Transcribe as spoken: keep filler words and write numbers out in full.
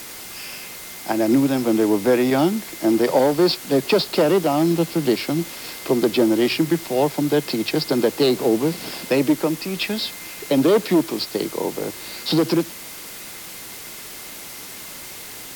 And I knew them when they were very young, and they always, they just carried on the tradition from the generation before, from their teachers, then they take over, they become teachers, and their pupils take over. So that